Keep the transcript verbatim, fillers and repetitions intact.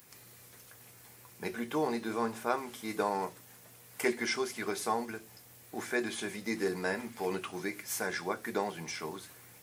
Mais plutôt on est devant une femme qui est dans quelque chose qui ressemble au fait de se vider d'elle-même pour ne trouver sa joie que dans une chose,